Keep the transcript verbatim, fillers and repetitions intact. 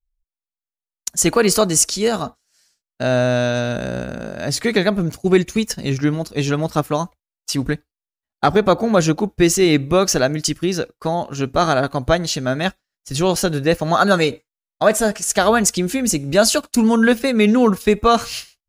C'est quoi l'histoire des skieurs? euh, Est-ce que quelqu'un peut me trouver le tweet et je lui montre et je le montre à Flora, s'il vous plaît? Après, pas con, moi je coupe P C et box à la multiprise quand je pars à la campagne chez ma mère. C'est toujours ça de def en moins. Ah non, mais en fait, ça, Scarwen, ce qui me fume, c'est que bien sûr que tout le monde le fait, mais nous on le fait pas.